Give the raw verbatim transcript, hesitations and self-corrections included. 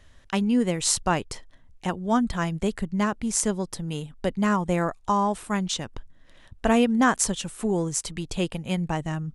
I knew their spite. At one time they could not be civil to me, but now they are all friendship. But I am not such a fool as to be taken in by them,